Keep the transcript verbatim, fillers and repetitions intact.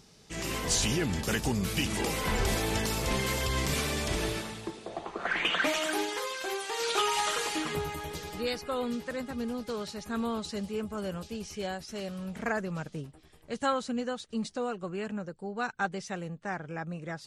Siempre contigo. diez con treinta minutos, estamos en tiempo de noticias en Radio Martí. Estados Unidos instó al gobierno de Cuba a desalentar la migración